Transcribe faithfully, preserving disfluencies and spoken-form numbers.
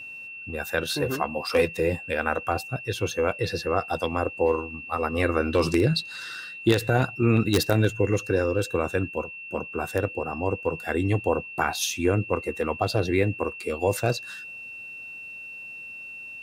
de hacerse uh-huh. famosete, de ganar pasta, eso se va, ese se va a tomar por a la mierda en dos días. Y, está, y están después los creadores que lo hacen por, por placer, por amor, por cariño, por pasión, porque te lo pasas bien, porque gozas.